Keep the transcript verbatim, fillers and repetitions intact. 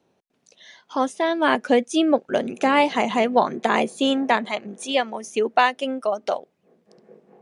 學生話佢知木倫街係喺黃大仙，但係唔知有冇小巴經嗰度